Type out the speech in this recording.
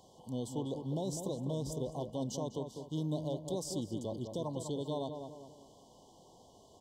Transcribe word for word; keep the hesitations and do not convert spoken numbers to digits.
sul Mestre Mestre agganciato in classifica. Il Teramo si regala